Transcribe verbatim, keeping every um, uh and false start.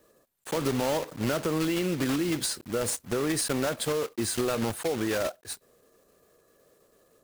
Furthermore, Nathan Lean believes that there is a natural Islamophobia